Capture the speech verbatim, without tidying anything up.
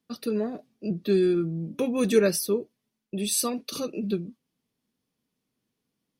Département de Bobo-Dioulasso du centre de